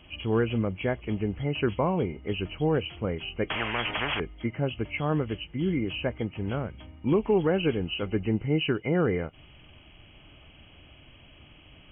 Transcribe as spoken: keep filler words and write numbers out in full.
Tourism objectives in Pasir Bali is a tourist place that you must visit because the charm of its beauty is second to none. Local residents of the Denpasar area